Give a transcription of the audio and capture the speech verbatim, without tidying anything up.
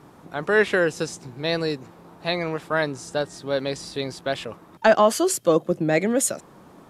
I'm pretty sure it's just mainly hanging with friends. That's what makes the swing special. I also spoke with Megan Rousseau.